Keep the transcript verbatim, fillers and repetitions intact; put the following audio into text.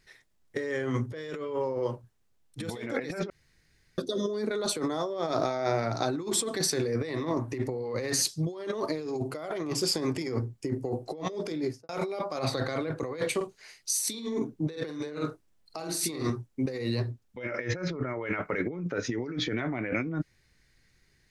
Em, pero yo Bueno, siento que esa sí es está muy relacionado a- a- al uso que se le dé, ¿no? Tipo, es bueno educar en ese sentido, tipo, cómo utilizarla para sacarle provecho sin depender al cien de ella. bueno, esa es una buena pregunta. Si evoluciona de manera natural,